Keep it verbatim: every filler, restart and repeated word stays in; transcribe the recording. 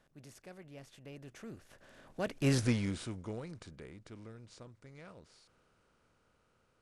We discovered yesterday the truth. What is the use of going today to learn something else?